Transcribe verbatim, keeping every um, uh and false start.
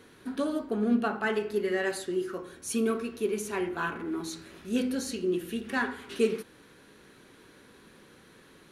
todo como un papá le quiere dar a su hijo, sino que quiere salvarnos. Y esto significa que